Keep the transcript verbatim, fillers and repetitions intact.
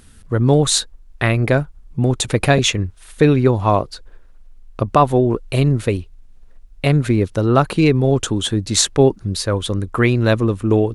remorse, anger, mortification fill your heart. Above all, envy. Envy of the lucky immortals who disport themselves on the green level of Lord.